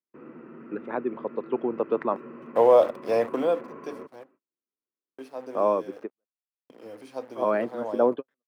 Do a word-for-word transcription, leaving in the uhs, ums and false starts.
والّا في حد بيخطط لكم وأنت بتطلع؟ هو يعني كلنا بنتفق، فاهم؟ مفيش حد بي آه بتت يعني مفيش حد آه، يعني بيعمل أنتم حاجة بس لو معينة. أنتم